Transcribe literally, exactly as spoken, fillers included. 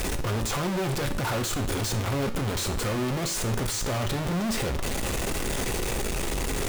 By the time we've decked the house with this and hung up the mistletoe, we must think of starting to meet him.